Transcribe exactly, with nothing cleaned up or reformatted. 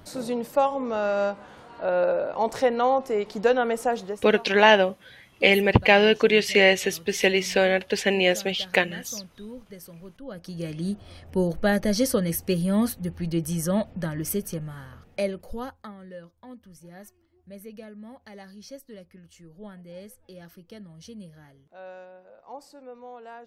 Por otro lado, el mercado de curiosidades se especializó en artesanías mexicanas. Pour partager son expérience de plus de dix ans dans le septième art. Elle croit en leur enthousiasme, mais également à la richesse de la culture rwandaise et africaine en général.